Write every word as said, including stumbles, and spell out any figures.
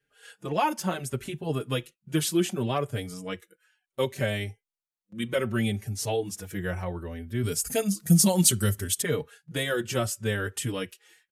that a lot of times the people that like their solution to a lot of things is like, okay, we better bring in consultants to figure out how we're going to do this. The cons- consultants are grifters too. They are just there to like